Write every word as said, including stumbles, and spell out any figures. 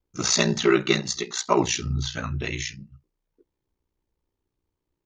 The Center Against Expulsions Foundation.